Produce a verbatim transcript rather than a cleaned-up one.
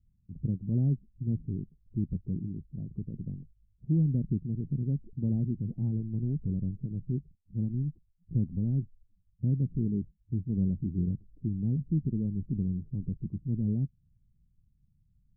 Freg Balázs mesék képekkel illusztrált kötetben. Hóemberkék mesesorozat, Balázsik az Álommanó tolerancia mesék, valamint Freg Balázs Elbeszélés és novella fizélet címmel szépirodalmi és tudományos fantasztikus novellák,